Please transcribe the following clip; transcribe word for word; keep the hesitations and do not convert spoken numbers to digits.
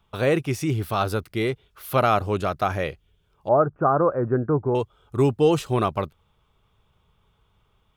غیر کسی حفاظت کے فرار ہو جاتا ہے اور چاروں ایجنٹوں کو روپوش ہونا پڑتا